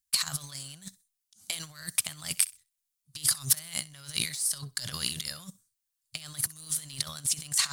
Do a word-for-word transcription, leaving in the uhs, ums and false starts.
have a lane in work and like be confident and know that you're so good at what you do and like move the needle and see things